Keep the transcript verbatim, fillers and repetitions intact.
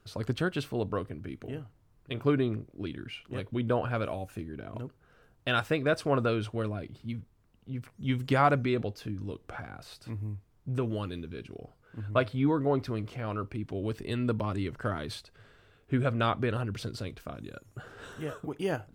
It's like the church is full of broken people, yeah. including leaders. Yeah. Like, we don't have it all figured out. Nope. And I think that's one of those where, like, you, you've, you've got to be able to look past mm-hmm. the one individual. Mm-hmm. Like, you are going to encounter people within the body of Christ who have not been one hundred percent sanctified yet. Yeah, well, yeah.